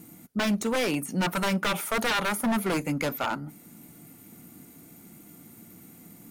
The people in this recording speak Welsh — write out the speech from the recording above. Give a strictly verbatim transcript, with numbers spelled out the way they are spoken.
Mae'n dweud na fyddai'n gorfod aros am y flwyddyn gyfan.